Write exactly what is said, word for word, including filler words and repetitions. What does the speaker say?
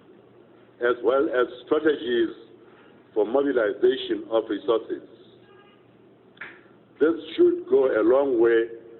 as well as strategies for mobilization of resources. This should go a long way